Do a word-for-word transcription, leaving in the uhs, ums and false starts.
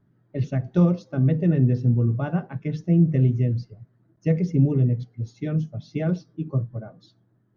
Els actors també tenen desenvolupada aquesta intel·ligència, ja que simulen expressions facials i corporals.